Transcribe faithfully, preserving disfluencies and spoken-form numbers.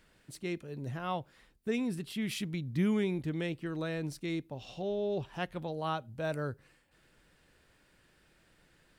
landscape and how things that you should be doing to make your landscape a whole heck of a lot better.